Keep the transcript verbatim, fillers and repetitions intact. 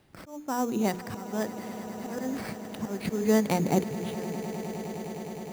So far we have covered parents, our children and education.